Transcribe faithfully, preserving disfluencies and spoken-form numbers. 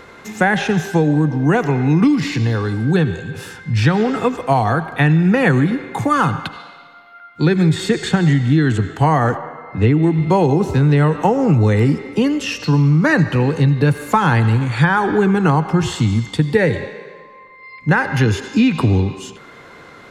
fashion-forward, revolutionary women, Joan of Arc and Mary Quant. Living six hundred years apart, they were both, in their own way, instrumental in defining how women are perceived today. Not just equals,